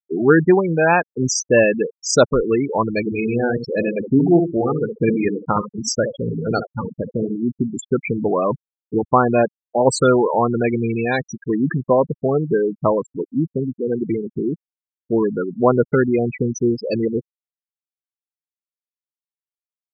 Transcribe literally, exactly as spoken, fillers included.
we're doing that instead separately on the Megamaniacs and in a Google form that's going to be in the comment section, or not comment section, in the YouTube description below. You'll find that also on the Megamaniacs. It's where you can fill out the form to tell us what you think is going to be in the case for the one to thirty entrances, any of the